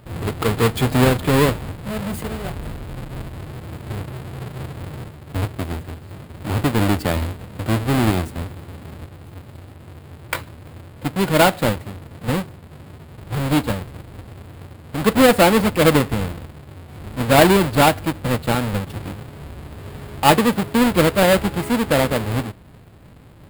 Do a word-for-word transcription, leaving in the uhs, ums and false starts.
कल तो अच्छी थी, आज क्या हुआ? बहुत ही गंदी चाय है, दूध भी नहीं है इसमें। कितनी खराब चाय थी, नहीं? गंदी चाय थी। हम कितनी आसानी से कह देते हैं। गाली और जात की पहचान बन चुकी है। आर्टिकल फिफ्टीन कहता है कि किसी भी तरह का दूध